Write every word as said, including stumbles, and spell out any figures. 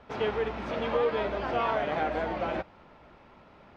Let's get ready to continue moving. I'm sorry. I have everybody.